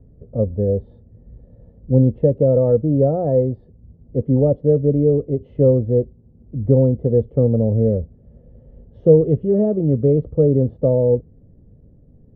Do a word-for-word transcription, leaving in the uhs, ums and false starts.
of this. When you check out R V I's, if you watch their video, it shows it going to this terminal here. So if you're having your base plate installed